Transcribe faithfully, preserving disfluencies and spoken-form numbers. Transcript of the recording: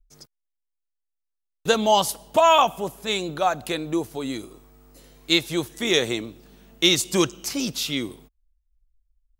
The most powerful thing God can do for you, if you fear him, is to teach you